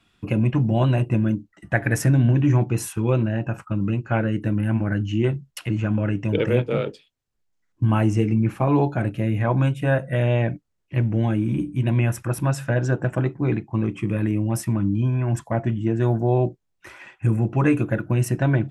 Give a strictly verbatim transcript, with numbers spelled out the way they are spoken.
que é muito bom, né? Tem uma, tá crescendo muito João Pessoa, né? Tá ficando bem caro aí também a moradia. Ele já mora aí tem um É tempo, verdade. mas ele me falou, cara, que aí realmente é, é, é bom aí. E nas minhas próximas férias, eu até falei com ele, quando eu tiver ali uma semaninha, uns quatro dias, eu vou, eu vou por aí, que eu quero conhecer também.